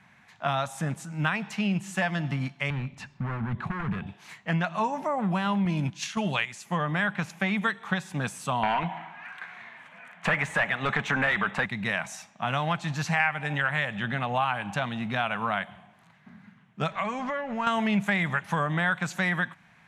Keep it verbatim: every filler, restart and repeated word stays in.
Uh, since nineteen seventy-eight were recorded. And the overwhelming choice for America's favorite Christmas song, take a second, look at your neighbor, take a guess. I don't want you to just have it in your head. You're going to lie and tell me you got it right. The overwhelming favorite for America's favorite